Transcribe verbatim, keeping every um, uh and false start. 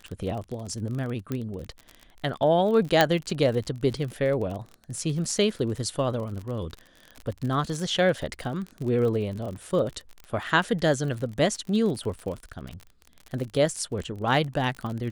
with the outlaws in the merry greenwood, and all were gathered together to bid him farewell and see him safely with his father on the road, but not as the sheriff had come, wearily and on foot, for half a dozen of the best mules were forthcoming, and the guests were to ride back on their